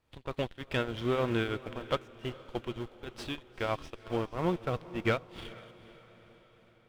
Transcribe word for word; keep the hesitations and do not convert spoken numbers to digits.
Ils ne sont pas confus qu'un joueur ne comprenne pas que cette technique propose beaucoup là-dessus, car ça pourrait vraiment lui faire des dégâts.